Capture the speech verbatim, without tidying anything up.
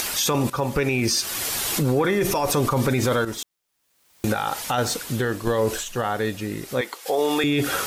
some companies. What are your thoughts on companies that are that as their growth strategy? Like only